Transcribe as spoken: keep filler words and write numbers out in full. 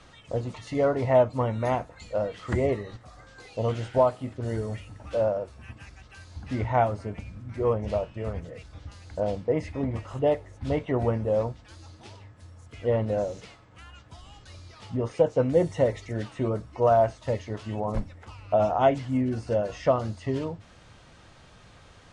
As you can see, I already have my map uh, created, and I'll just walk you through uh, the hows of going about doing it. Uh, basically, you connect, make your window, and uh, you'll set the mid texture to a glass texture if you want. Uh, I use uh, Sean two,